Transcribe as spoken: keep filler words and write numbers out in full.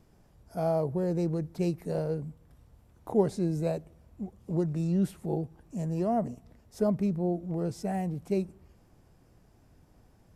uh, where they would take uh, courses that w would be useful in the Army. Some people were assigned to take